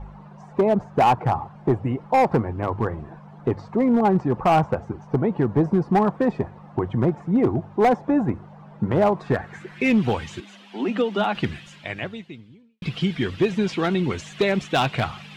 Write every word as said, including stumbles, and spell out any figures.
Stamps dot com is the ultimate no-brainer. It streamlines your processes to make your business more efficient, which makes you less busy. Mail checks, invoices, legal documents, and everything you need to keep your business running with Stamps dot com.